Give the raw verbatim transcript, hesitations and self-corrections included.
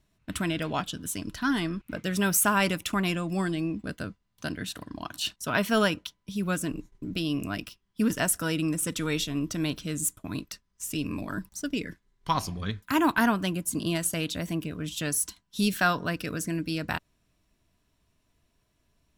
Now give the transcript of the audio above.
a tornado watch at the same time, but there's no side of tornado warning with a thunderstorm watch. So I feel like he wasn't being like, he was escalating the situation to make his point seem more severe. Possibly. I don't I don't think it's an E S H. I think it was just, he felt like it was going to be a bad